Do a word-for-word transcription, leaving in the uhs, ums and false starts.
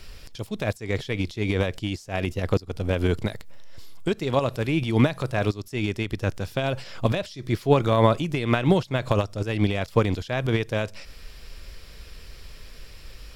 és a futárcégek segítségével ki is szállítják azokat a vevőknek. Öt év alatt a régió meghatározó cégét építette fel, a webshipi forgalma idén már most meghaladta az egy milliárd forintos árbevételt,